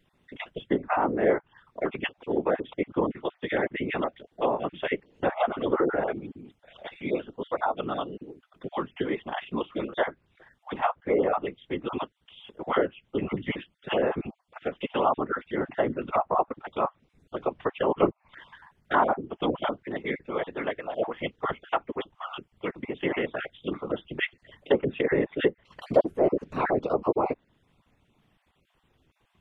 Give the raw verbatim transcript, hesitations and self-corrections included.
to get the speed pan there, or to get the web speed going close together, being able to go on site. And another um, issue I suppose we're having on towards Jewish national schools there. We have periodic speed limits where it's been reduced um, fifty kilometres during time to drop off and pick up, pick up for children. Uh, but those haven't been adhered to either. Like, and I would hate first to have to wait for there to be a serious accident for this to be taken seriously. And then the part of the way.